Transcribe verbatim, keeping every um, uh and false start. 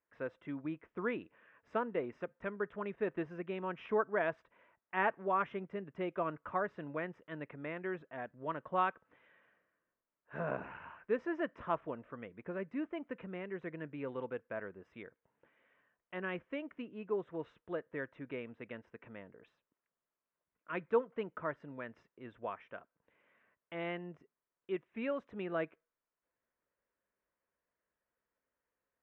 Access to week three. Sunday, September twenty-fifth. This is a game on short rest at Washington to take on Carson Wentz and the Commanders at one o'clock. This is a tough one for me because I do think the Commanders are going to be a little bit better this year. And I think the Eagles will split their two games against the Commanders. I don't think Carson Wentz is washed up. And it feels to me like